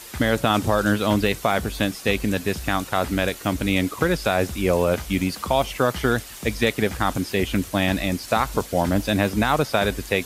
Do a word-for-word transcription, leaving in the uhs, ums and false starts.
Marathon Partners owns a five percent stake in the discount cosmetic company and criticized E L F Beauty's cost structure, executive compensation plan, and stock performance, and has now decided to take